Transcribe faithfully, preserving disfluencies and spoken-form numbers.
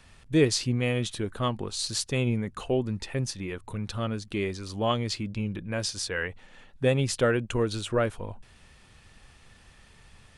This he managed to accomplish, sustaining the cold intensity of Quintana's gaze as long as he deemed it necessary. Then he started towards his rifle.